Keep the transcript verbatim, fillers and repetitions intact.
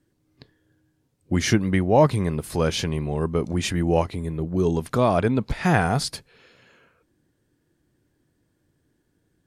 We shouldn't be walking in the flesh anymore, but we should be walking in the will of God. In the past,